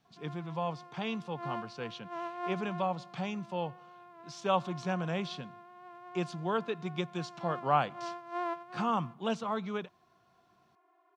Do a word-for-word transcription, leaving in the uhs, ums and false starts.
if it involves painful conversation, if it involves painful self-examination, it's worth it to get this part right. Come, let's argue it.